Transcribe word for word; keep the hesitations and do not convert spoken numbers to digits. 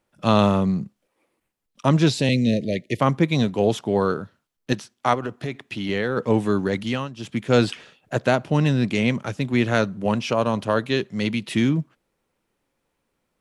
Um, I'm just saying that, like, if I'm picking a goal scorer, it's I would have picked Pierre over Reguilón just because at that point in the game, I think we had had one shot on target, maybe two.